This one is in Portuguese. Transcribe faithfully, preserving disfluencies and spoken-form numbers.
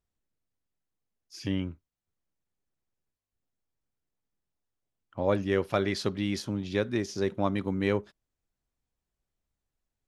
Sim. Olha, eu falei sobre isso um dia desses aí com um amigo meu.